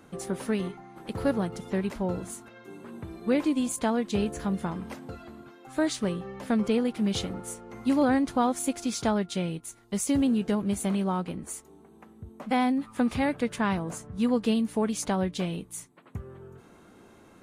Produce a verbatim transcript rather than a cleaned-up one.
It's for free, equivalent to thirty poles. Where do these stellar jades come from? Firstly, from daily commissions. You will earn twelve sixty stellar jades, assuming you don't miss any logins. Then, from character trials, you will gain forty stellar jades.